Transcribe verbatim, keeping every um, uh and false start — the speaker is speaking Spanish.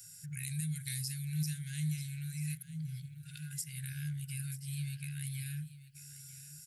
Aprende porque a veces uno se amaña y uno dice, ¿cómo será? Me quedo aquí, me quedo allá.